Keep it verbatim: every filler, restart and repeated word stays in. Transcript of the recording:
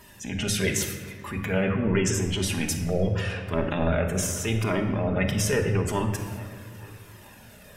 interest rates quicker, who raises interest rates more, but uh, at the same time, uh, like you said, you know, volatility